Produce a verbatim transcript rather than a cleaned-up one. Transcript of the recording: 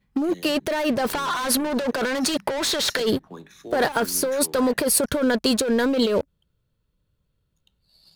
मूं केतिरा ई दफ़ा आज़मूदो करण जी कोशिश कई, पर अफ़सोस त मूंखे सुठो नतीजो न मिलियो।